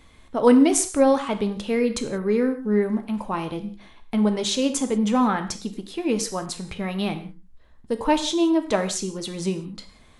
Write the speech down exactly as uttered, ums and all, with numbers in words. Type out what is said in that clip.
But when Miss Brill had been carried to a rear room and quieted, and when the shades had been drawn to keep the curious ones from peering in, the questioning of Darcy was resumed.